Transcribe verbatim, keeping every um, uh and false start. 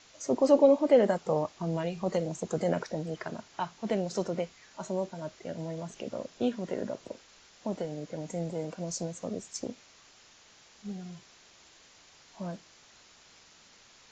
そこそこのホテルだとあんまりホテルの外出なくてもいいかな。あ、ホテルの外で遊ぼうかなって思いますけど、いいホテルだとホテルにいても全然楽しめそうですし。うん、はい。